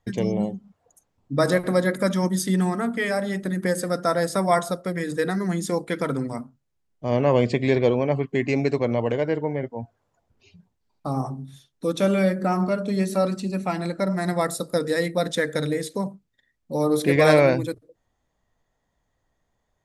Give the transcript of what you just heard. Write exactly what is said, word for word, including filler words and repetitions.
चलना है। Budget budget का जो भी सीन हो ना कि यार ये इतने पैसे बता रहा है, सब व्हाट्सएप पे भेज देना, मैं वहीं से ओके कर दूंगा। हाँ ना, वहीं से क्लियर करूंगा ना, फिर पेटीएम भी तो करना पड़ेगा तेरे को मेरे को। हाँ, तो चल एक काम कर, तो ये सारी चीजें फाइनल कर, मैंने व्हाट्सएप कर दिया, एक बार चेक कर ले इसको, और उसके ठीक है बाद में ना। मुझे